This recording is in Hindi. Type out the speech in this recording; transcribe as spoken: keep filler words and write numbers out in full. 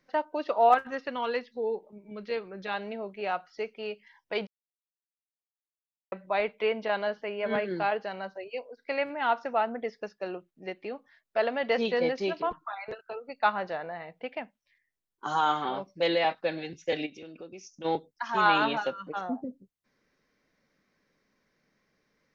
अच्छा, कुछ और जैसे नॉलेज हो मुझे जाननी होगी आपसे कि भाई बाई ट्रेन जाना सही है बाई हम्म। कार जाना सही है, उसके लिए मैं आपसे बाद में डिस्कस कर लूं- लेती हूँ। पहले मैं ठीक है डेस्टिनेशन ठीक है। फाइनल करूँ कि कहाँ जाना है, ठीक है। हाँ हाँ, ओके। पहले आप कन्विंस कर लीजिए उनको कि स्नो ही हाँ नहीं है हाँ सब कुछ। हाँ।